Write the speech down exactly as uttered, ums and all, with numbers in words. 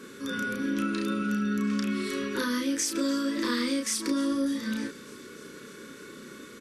I explode, I explode.